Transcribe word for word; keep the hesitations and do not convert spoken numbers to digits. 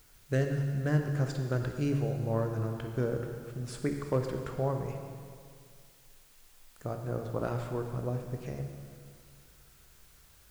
Then men accustomed unto evil more than unto good, from the sweet cloister tore me. God knows what afterward my life became.